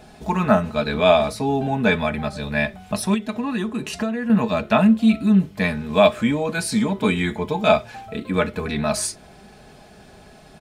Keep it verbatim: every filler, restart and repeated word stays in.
ころなんかでは騒音問題もありますよね。まあ、そういったことでよく聞かれるのが暖気運転は不要ですよということが言われております。